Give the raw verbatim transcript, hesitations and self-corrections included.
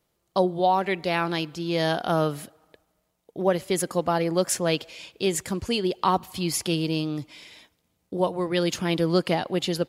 a watered down idea of what a physical body looks like is completely obfuscating what we're really trying to look at, which is the